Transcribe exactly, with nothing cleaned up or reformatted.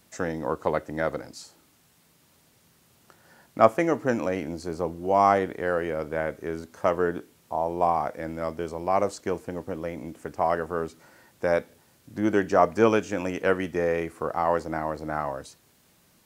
capturing or collecting evidence. Now, fingerprint latents is a wide area that is covered a lot, and uh, there's a lot of skilled fingerprint latent photographers that do their job diligently every day for hours and hours and hours.